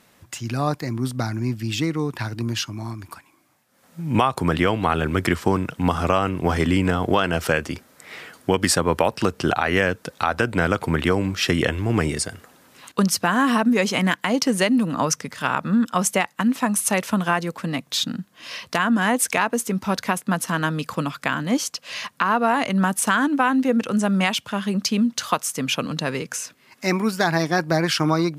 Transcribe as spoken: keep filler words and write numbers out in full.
تیلات امروز برنامه ویژه رو تقدیم شما میکنیم. معكم اليوم على الميكروفون مهران وهيلينا وأنا فادي، وبسبب عطلة الأعياد أعددنا لكم اليوم شيئا مميزا. Und zwar haben wir euch eine alte Sendung ausgegraben aus der Anfangszeit von Radio Connection. Damals gab es den Podcast Marzahn am Mikro noch gar nicht, aber in Marzahn waren wir mit unserem mehrsprachigen Team trotzdem schon unterwegs. امروز در حقیقت برای شما یک